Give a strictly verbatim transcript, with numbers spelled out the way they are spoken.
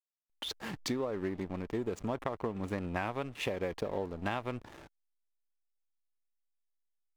do I really want to do this? My parkrun was in Navan. Shout out to all the Navan.